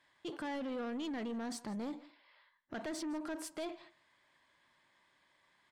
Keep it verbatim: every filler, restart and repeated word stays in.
に帰るようになりましたね。私もかつて